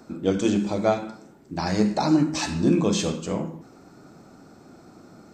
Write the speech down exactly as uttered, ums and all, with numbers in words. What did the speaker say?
열두 지파가 나의 땅을 받는 것이었죠.